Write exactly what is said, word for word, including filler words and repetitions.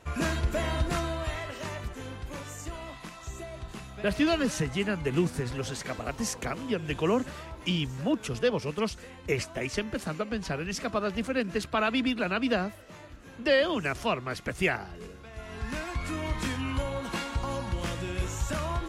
Las ciudades se llenan de luces, los escaparates cambian de color y muchos de vosotros estáis empezando a pensar en escapadas diferentes para vivir la Navidad de una forma especial.